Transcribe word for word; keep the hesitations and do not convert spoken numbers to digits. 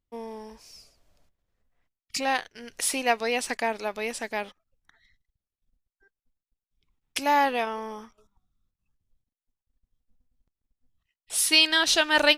Claro, sí, la podía sacar, la podía sacar. Claro. Sí, no, yo me re